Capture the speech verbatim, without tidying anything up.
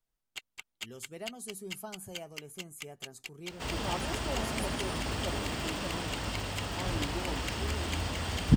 Los veranos de su infancia y adolescencia transcurrieron en